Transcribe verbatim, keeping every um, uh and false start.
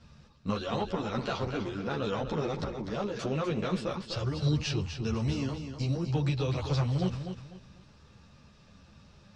Nos llevamos por delante a Jorge Vilda, nos llevamos por delante a Rubiales. Fue una venganza. Se habló mucho de lo mío y muy poquito de otras cosas. Muy,